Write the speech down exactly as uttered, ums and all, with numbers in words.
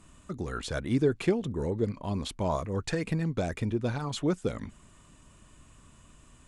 Smugglers had either killed Grogan on the spot or taken him back into the house with them.